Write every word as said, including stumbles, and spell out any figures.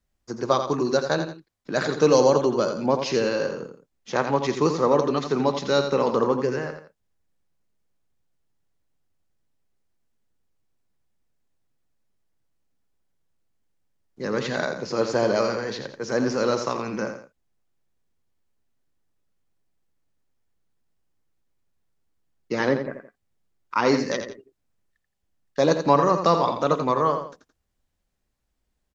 الدفاع كله دخل في الاخر، طلعوا برضو بقى ماتش آه، مش عارف ماتش سويسرا برضو نفس الماتش ده، طلعوا ضربات جزاء. يا باشا ده سؤال سهل قوي يا باشا، اسالني سؤال اصعب من ده. يعني انت عايز ثلاث مرات؟ طبعا ثلاث مرات.